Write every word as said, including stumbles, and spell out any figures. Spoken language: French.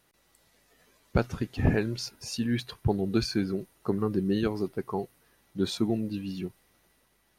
Patrick Helms s'illustre pendant deux saisons comme l'un des meilleurs attaquants de seconde division.